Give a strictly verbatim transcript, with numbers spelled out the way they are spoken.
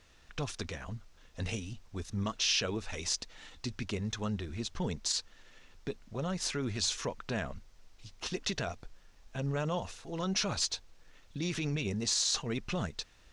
doffed the gown, and he, with much show of haste, did begin to undo his points. But when I threw his frock down, he clipped it up and ran off all untrussed, leaving me in this sorry plight.